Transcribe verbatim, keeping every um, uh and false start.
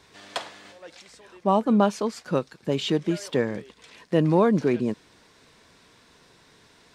While the mussels cook, they should be stirred. Then more ingredients